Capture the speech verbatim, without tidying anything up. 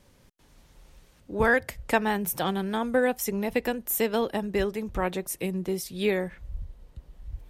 Work commenced on a number of significant civil and building projects in this year.